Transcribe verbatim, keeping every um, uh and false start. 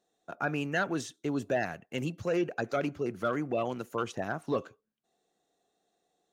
I mean, that was it was bad. And he played, I thought he played very well in the first half. Look,